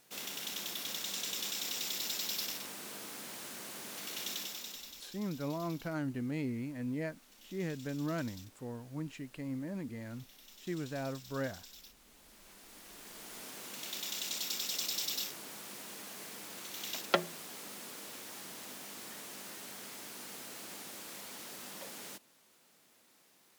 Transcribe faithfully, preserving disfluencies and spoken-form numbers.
Seemed a long time to me, and yet she had been running, for when she came in again, she was out of breath.